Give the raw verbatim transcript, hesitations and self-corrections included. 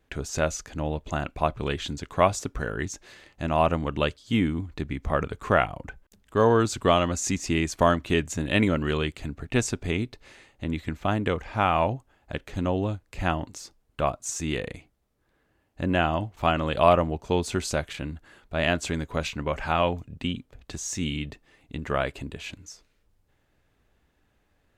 to assess canola plant populations across the prairies, and Autumn would like you to be part of the crowd. Growers, agronomists, C C As, farm kids, and anyone really can participate, and you can find out how at canola counts dot c a. And now, finally, Autumn will close her section by answering the question about how deep to seed in dry conditions.